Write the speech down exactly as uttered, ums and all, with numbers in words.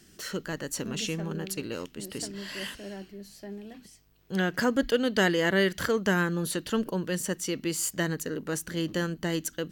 გადაცემაში მონაწილეობისთვის. ქალბატონო დალი არაერთხელ დაანონსეთ, რომ კომპენსაციების დანაწილებას დღეიდან დაიწყებ